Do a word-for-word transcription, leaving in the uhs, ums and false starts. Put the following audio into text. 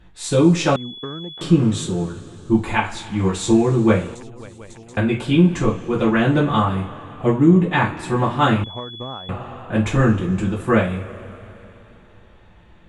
So shall you earn a king's sword, who cast your sword away. And the king took with a random eye a rude axe from a hind hard by, and turned him to the fray.